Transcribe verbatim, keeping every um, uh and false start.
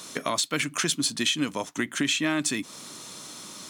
our special Christmas edition of Off Grid Christianity.